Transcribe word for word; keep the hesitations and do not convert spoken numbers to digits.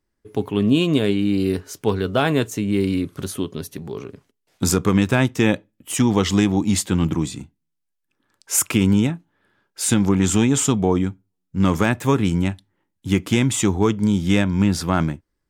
поклоніння і споглядання цієї присутності Божої. Запам'ятайте цю важливу істину, друзі. Скинія символізує собою нове творіння, яким сьогодні є ми з вами.